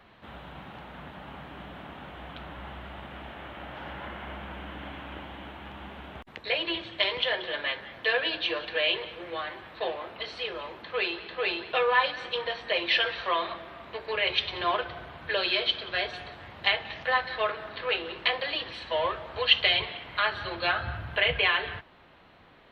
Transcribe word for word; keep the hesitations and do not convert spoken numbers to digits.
Ladies and gentlemen, the Regio train one four zero three three arrives in the station from București Nord, Ploiești West at platform three and leaves for Bușteni, Azuga, Predeal,